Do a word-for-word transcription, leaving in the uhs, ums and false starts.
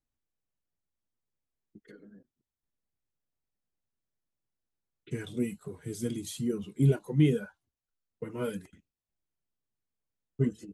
Qué qué rico, es delicioso. Y la comida, pues madre. Uy, sí.